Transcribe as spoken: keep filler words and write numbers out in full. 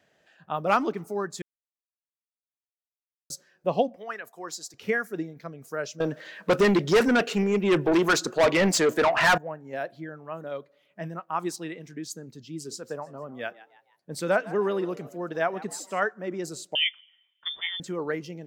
Uh, but I'm looking forward to it. The whole point, of course, is to care for the incoming freshmen, but then to give them a community of believers to plug into if they don't have one yet here in Roanoke, and then obviously to introduce them to Jesus if they don't know him yet. And so that we're really looking forward to that. We could start maybe as a spark into a raging